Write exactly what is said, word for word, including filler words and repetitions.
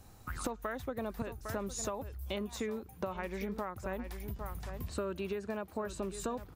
So first we're gonna put so some soap put into the hydrogen peroxide. Hydrogen peroxide. So D J is gonna pour some soap